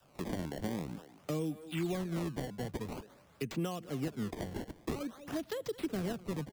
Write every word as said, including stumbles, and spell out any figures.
Oh, you won't need that, Bubbles. It's not a written poem. I prefer to keep my up with a